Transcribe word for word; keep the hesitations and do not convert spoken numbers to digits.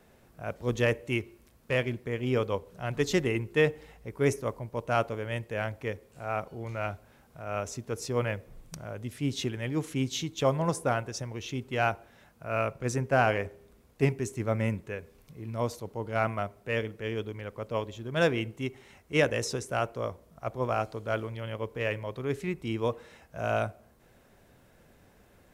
eh, progetti per il periodo antecedente, e questo ha comportato ovviamente anche uh, una uh, situazione uh, difficile negli uffici. Ciò nonostante siamo riusciti a uh, presentare tempestivamente il nostro programma per il periodo duemilaquattordici duemilaventi e adesso è stato approvato dall'Unione Europea in modo definitivo. Uh,